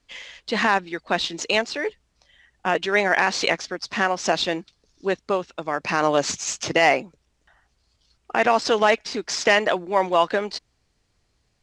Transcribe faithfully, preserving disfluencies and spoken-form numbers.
to have your questions answered uh, during our Ask the Experts panel session with both of our panelists today. I'd also like to extend a warm welcome to